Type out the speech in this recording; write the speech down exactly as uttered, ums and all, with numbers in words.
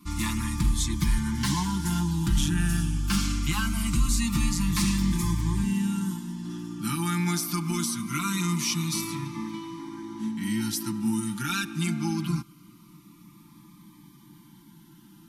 Я найду себе намного лучше, я найду себе совсем другое. Давай мы с тобой сыграем в счастье, и я с тобой играть не буду.